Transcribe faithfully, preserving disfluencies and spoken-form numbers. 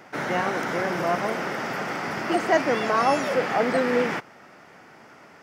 Down at their level. He said their mouths are underneath